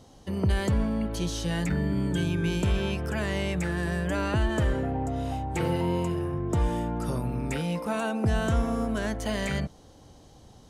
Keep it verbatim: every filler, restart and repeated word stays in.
นั้นที่ฉันไม่มีใครมารัก yeah. คงมีความเหงามาแทน